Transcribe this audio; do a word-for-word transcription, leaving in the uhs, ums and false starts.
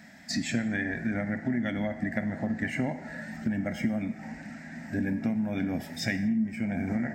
canciller de, de la República lo va a explicar mejor que yo. Es una inversión del entorno de los seis mil millones de dólares.